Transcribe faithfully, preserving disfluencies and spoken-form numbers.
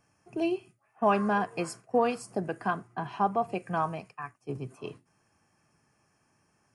Currently, Hoima is poised to become a hub of economic activity.